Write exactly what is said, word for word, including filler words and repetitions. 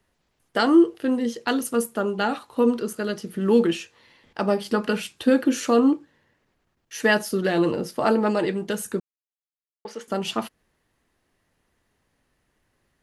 Dann finde ich, alles, was danach kommt, ist relativ logisch. Aber ich glaube, dass Türkisch schon schwer zu lernen ist. Vor allem, wenn man eben das Gebrauch es dann schafft.